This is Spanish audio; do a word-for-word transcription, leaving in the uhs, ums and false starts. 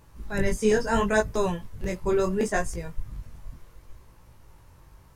parecidos a un ratón, de color grisáceo.